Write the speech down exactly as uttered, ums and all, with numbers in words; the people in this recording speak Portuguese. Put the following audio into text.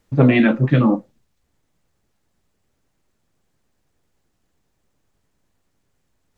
também, né? Por que não?